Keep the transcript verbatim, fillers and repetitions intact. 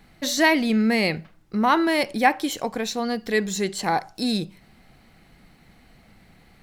Jeżeli my mamy jakiś określony tryb życia i